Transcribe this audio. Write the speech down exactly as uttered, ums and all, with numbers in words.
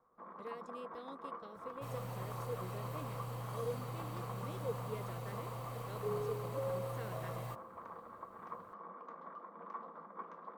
राजनेताओं के काफिले जब सड़क से गुजरते हैं और उनके लिए हमें रोक दिया जाता है, तब मुझे बहुत गुस्सा आता है।